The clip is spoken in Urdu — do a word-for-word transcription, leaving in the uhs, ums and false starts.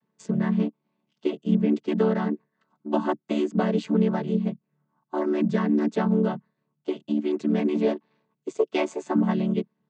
سنا ہے کہ ایونٹ کے دوران بہت تیز بارش ہونے والی ہے اور میں جاننا چاہوں گا کہ ایونٹ مینیجر اسے کیسے سنبھالیں گے۔